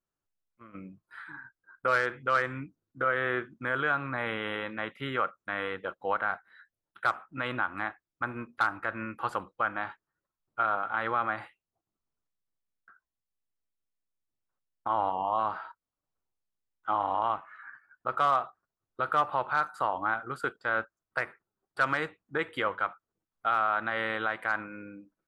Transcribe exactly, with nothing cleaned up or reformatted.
อืมโดยโดยโดยเนื้อเรื่องในในที่หยดในเดอะโก t อะกับในหนังอะมันต่างกันพอสมควรนะเอ่อไอซ์ว่าไหมอ๋ออ๋อแล้วก็แล้วก็พอภาคสองอะรู้สึกจะแต่จะไม่ได้เกี่ยวกับเอ่อในรายการ